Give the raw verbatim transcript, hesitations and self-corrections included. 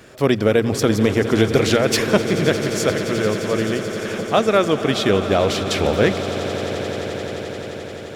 Otvoriť dvere, museli sme ich akože držať, inak by sa akože otvorili. A zrazu prišiel ďalší človek